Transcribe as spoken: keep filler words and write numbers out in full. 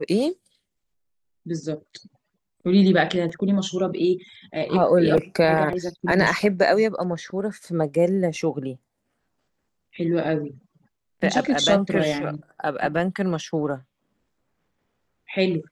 وايه؟ بالظبط. قولي لي بقى كده هتكوني مشهورة بإيه؟ آه، ايه هقول ايه أكتر لك، حاجة عايزة تكوني انا مشهورة؟ احب قوي ابقى مشهوره في مجال شغلي. حلوة قوي. انت شكلك ابقى شاطرة بنكر ش... يعني. ابقى بنكر مشهوره. حلو.